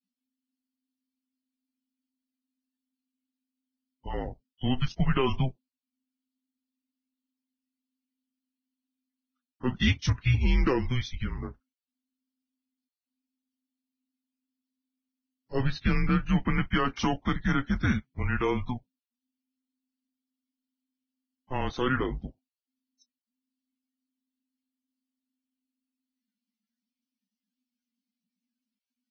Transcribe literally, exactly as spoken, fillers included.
हाँ तो इसको भी डाल दो। अब एक चुटकी हींग डाल दो इसी के अंदर। अब इसके अंदर जो अपन ने प्याज चॉप करके रखे थे उन्हें डाल दो। हाँ सारी डाल दो।